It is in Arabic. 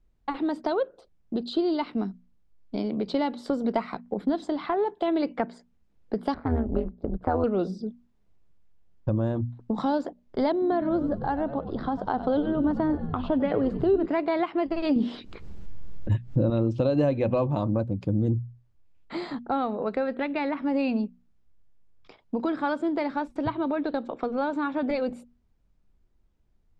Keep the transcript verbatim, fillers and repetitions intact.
لحمه استوت بتشيل اللحمه، يعني بتشيلها بالصوص بتاعها، وفي نفس الحله بتعمل الكبسه، بتسخن بت- بتسوي الرز. تمام. وخلاص، لما الرز قرب خلاص فاضل له مثلا عشر دقايق ويستوي، بترجع اللحمه تاني. انا الطريقه دي هجربها عامه، كملي. اه، وكانت بترجع اللحمه تاني. بكون خلاص انت اللي خلصت اللحمه برضو، كان فاضل لها مثلا عشر دقايق